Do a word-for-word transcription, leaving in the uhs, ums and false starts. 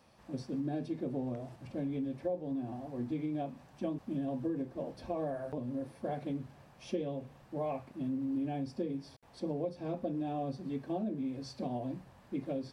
It's the magic of oil. We're starting to get into trouble now. We're digging up junk in Alberta called tar, and we're fracking shale rock in the United States. So what's happened now is that the economy is stalling because